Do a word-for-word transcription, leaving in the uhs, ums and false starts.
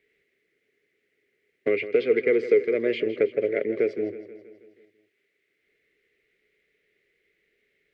ما شفتهاش قبل كده، بس لو كده ماشي، ممكن اتفرج ع- ممكن اسمعها.